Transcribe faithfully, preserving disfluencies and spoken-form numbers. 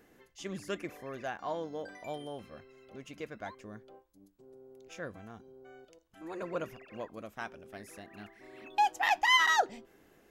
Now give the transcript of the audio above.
She was looking for that all, all over. Would you give it back to her? Sure, why not? I wonder what, if, what would have happened if I said no. It's my doll!